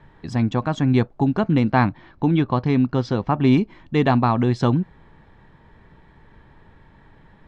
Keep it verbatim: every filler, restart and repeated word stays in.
dành cho các doanh nghiệp cung cấp nền tảng cũng như có thêm cơ sở pháp lý để đảm bảo đời sống